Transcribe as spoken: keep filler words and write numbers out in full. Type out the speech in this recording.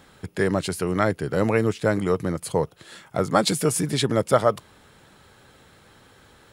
את מנצ'סטר יונייטד. היום ראינו שתי אנגליות מנצחות. אז מנצ'סטר סיטי שמנצחת